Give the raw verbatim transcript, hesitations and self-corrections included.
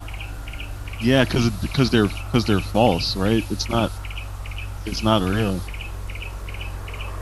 Yeah, because because they're because they're false, right? It's not it's not real.